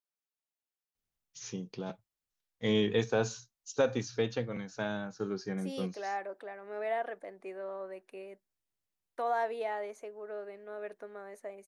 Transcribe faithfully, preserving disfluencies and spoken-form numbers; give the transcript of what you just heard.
Sí, claro. Eh, ¿estás satisfecha con esa solución Sí, entonces? claro, claro, me hubiera arrepentido de que todavía de seguro de no haber tomado esa decisión.